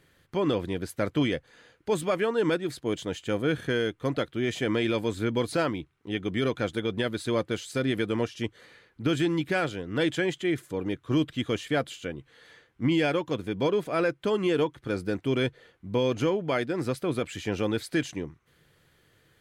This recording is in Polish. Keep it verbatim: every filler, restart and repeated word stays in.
ponownie wystartuje. Pozbawiony mediów społecznościowych kontaktuje się mailowo z wyborcami. Jego biuro każdego dnia wysyła też serię wiadomości do dziennikarzy, najczęściej w formie krótkich oświadczeń. Mija rok od wyborów, ale to nie rok prezydentury, bo Joe Biden został zaprzysiężony w styczniu.